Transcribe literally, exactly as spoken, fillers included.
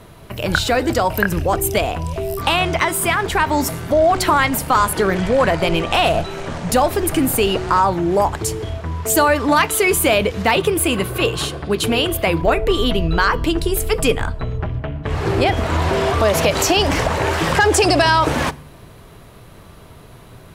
and show the dolphins what's there. And as sound travels four times faster in water than in air, dolphins can see a lot. So, like Sue said, they can see the fish, which means they won't be eating my pinkies for dinner. Yep. Let's get Tink. Come, Tinkerbell.